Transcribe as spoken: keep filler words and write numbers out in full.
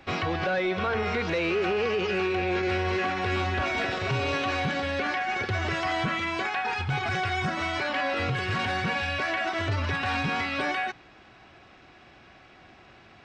खुदाई मंग ले